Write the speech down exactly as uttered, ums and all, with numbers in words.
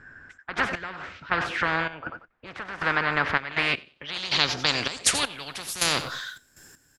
I just love how strong each of these women in your family really has been, right? Through a lot of the